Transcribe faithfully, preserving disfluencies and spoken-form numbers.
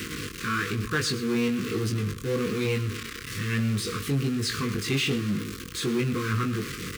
uh, impressive win. It was an important win, and I think in this competition, to win by one hundred